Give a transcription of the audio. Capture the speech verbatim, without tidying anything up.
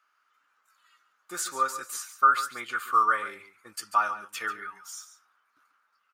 This was its first major foray into biomaterials.